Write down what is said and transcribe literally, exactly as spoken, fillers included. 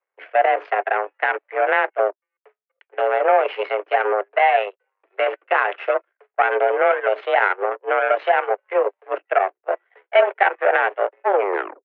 differenza tra un campionato dove noi ci sentiamo dei del calcio, quando non lo siamo, non lo siamo più purtroppo, è un campionato unico.